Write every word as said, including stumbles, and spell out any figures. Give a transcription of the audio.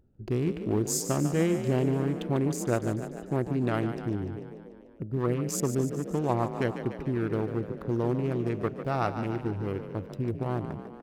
Date was Sunday, January twenty-seventh, twenty nineteen. A gray cylindrical object appeared over the Colonia Libertad neighborhood of Tijuana.